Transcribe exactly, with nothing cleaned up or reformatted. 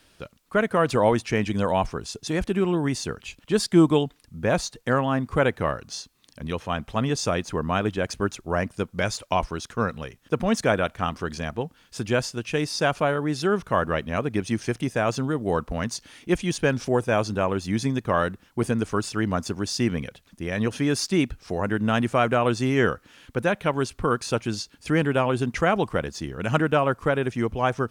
Credit cards are always changing their offers, so you have to do a little research. Just Google best airline credit cards, and you'll find plenty of sites where mileage experts rank the best offers currently. The points guy dot com, for example, suggests the Chase Sapphire Reserve card right now that gives you fifty thousand reward points if you spend four thousand dollars using the card within the first three months of receiving it. The annual fee is steep, four hundred ninety-five dollars a year, but that covers perks such as three hundred dollars in travel credits a year and a one hundred dollars credit if you apply for